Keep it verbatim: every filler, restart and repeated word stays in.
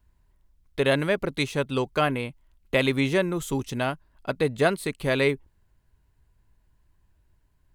ਤਿਰਨਵੇਂ ਪ੍ਰਤੀਸ਼ਤ ਲੋਕਾਂ ਨੇ ਟੈਲੀਵਿਜ਼ਨ ਨੂੰ ਸੂਚਨਾ ਅਤੇ ਜਨ ਸਿੱਖਿਆ ਲਈ